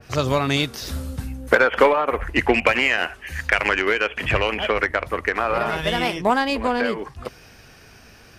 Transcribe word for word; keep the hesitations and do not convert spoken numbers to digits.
Bona nit. Pere Escobar i companyia. Carme Lloberes, Pitxalonso, Ricard Torquemada. Bona nit, bona nit.